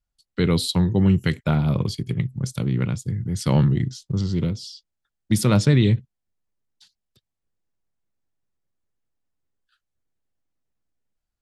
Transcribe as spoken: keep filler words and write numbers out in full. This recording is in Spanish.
pero son como infectados y tienen como esta vibras de, de zombies. No sé si las has visto la serie.